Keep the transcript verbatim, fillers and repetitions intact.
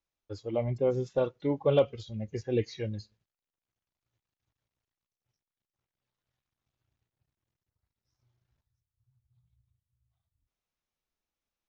Pues solamente vas a estar tú con la persona que selecciones.